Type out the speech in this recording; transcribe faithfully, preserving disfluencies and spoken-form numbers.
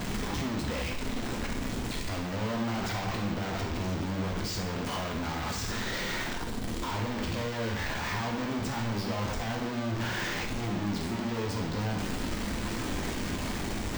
Tuesday. I know I'm not talking about the debut episode of Hard Knocks. I don't care how many times y'all tell me in these videos of death.